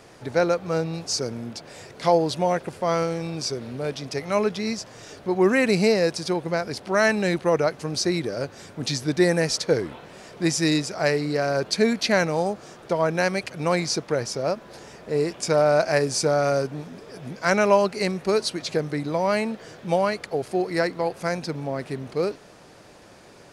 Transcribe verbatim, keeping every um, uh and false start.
Developments and Coles microphones and emerging technologies, but we're really here to talk about this brand new product from Cedar, which is the D N S two. This is a uh, two-channel dynamic noise suppressor. It uh, has uh, analog inputs, which can be line mic or forty-eight volt phantom mic input.